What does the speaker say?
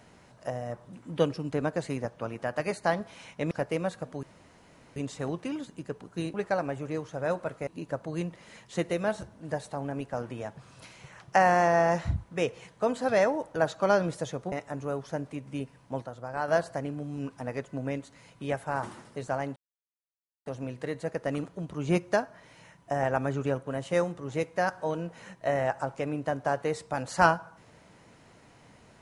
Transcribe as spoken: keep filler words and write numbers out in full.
eh, doncs un tema que sigui d'actualitat. Aquest any hem buscat temes que puguin ser útils i que puguin publicar, la majoria ho sabeu, perquè, i que puguin ser temes d'estar una mica al dia. Eh, bé, com sabeu, l'Escola d'Administració Pública, ens ho heu sentit dir moltes vegades, tenim un, en aquests moments, i ja fa des de l'any dos mil tretze, que tenim un projecte, eh, la majoria el coneixeu, un projecte on eh, el que hem intentat és pensar